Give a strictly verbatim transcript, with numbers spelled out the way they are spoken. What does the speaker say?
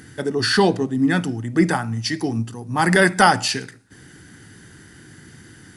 dello sciopero dei minatori britannici contro Margaret Thatcher.